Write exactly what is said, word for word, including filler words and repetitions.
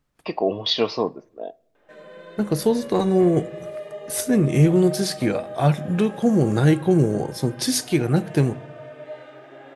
結構面白そうですね。なんかそうすると、あの、すでに英語の知識がある子もない子も、その知識がなくても